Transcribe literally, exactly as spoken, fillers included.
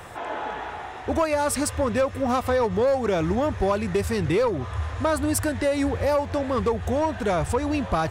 O Goiás respondeu com Rafael Moura, Luan Poli defendeu. Mas no escanteio, Elton mandou contra, foi o empate.